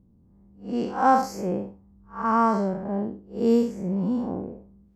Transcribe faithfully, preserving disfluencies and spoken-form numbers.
कि अब से आप एक से नहीं होंगे।